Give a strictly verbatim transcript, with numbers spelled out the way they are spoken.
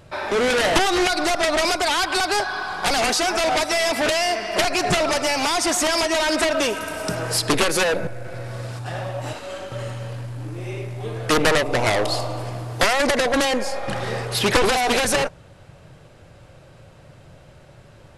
दोन लाख ज्या प्रोग्रामात आठ लाख आणि अशें चलपाचें फुडें काय कितें चलपाचें मातशें सी एमाचेर answer the. Speaker sir, table of the house, all the documents. Speaker sir, speaker sir